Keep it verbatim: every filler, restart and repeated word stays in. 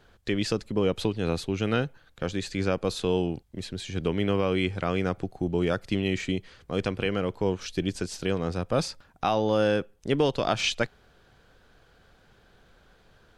Tie výsledky boli absolútne zaslúžené. Každý z tých zápasov, myslím si, že dominovali, hrali na puku, boli aktívnejší. Mali tam priemer okolo štyridsať striel na zápas, ale nebolo to až tak